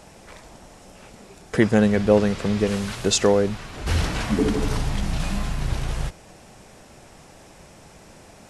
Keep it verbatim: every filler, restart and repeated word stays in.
preventing a building from getting destroyed.